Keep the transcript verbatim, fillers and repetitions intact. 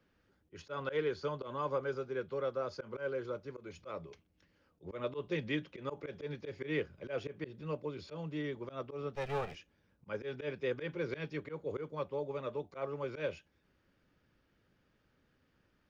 está na eleição da nova mesa diretora da Assembleia Legislativa do Estado. O governador tem dito que não pretende interferir, aliás, repetindo a posição de governadores anteriores, mas ele deve ter bem presente o que ocorreu com o atual governador Carlos Moisés,